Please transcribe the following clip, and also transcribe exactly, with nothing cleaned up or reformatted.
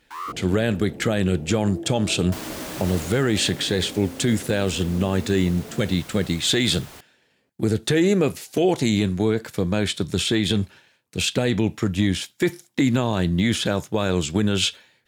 to Randwick trainer John Thompson on a very successful two thousand nineteen twenty twenty season. With a team of forty in work for most of the season, the stable produced fifty-nine New South Wales winners